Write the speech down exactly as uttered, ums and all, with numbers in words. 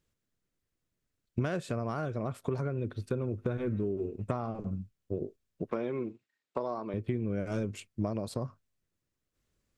ماشي، انا معاك انا معاك في كل حاجه ان كريستيانو مجتهد وتعب و- وفاهم، طلع ميتينه يعني بش- بمعنى اصح.